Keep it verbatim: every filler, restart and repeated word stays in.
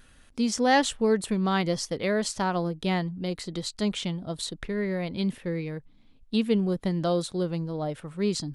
These last words remind us that Aristotle again makes a distinction of superior and inferior, even within those living the life of reason.